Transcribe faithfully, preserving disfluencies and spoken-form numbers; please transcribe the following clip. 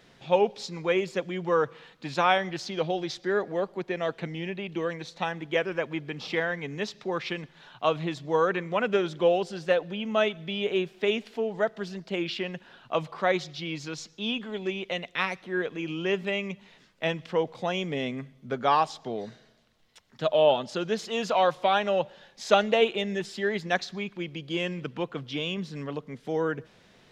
hopes and ways that we were desiring to see the Holy Spirit work within our community during this time together that we've been sharing in this portion of His Word. And one of those goals is that we might be a faithful representation of Christ Jesus, eagerly and accurately living and proclaiming the gospel to all. And so this is our final Sunday in this series. Next week we begin the book of James, and we're looking forward